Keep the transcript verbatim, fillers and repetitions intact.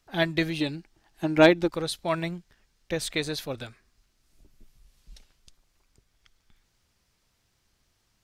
and division and write the corresponding test cases for them.